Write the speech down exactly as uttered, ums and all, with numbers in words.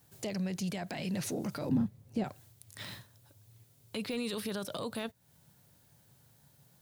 termen die daarbij naar voren komen. Ja. Ik weet niet of je dat ook hebt.